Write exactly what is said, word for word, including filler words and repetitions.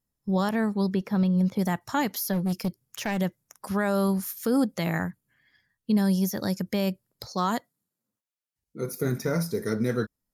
water will be coming in through that pipe, so we could try to grow food there. You know, use it like a big plot. That's fantastic. I've never